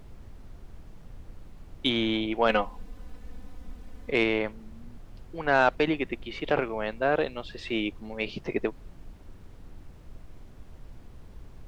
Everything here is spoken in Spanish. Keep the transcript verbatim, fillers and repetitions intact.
Y bueno, eh, una peli que te quisiera recomendar, no sé si, como me dijiste que te